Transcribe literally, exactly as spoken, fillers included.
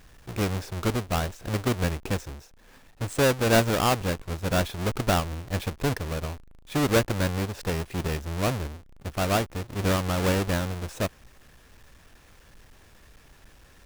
gave me some good advice and a good many kisses, and said that as her object was that I should look about me and should think a little, she would recommend me to stay a few days in London, if I liked it, either on my way down into Suffolk